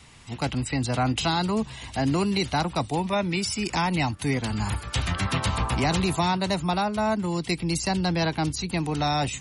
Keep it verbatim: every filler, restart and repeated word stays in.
vokatry ny fianjaran-trano noho ny daroka bomba misy any amin'ny toerana. Iary Livandra Nef Malala no teknisianina miaraka amintsika mbola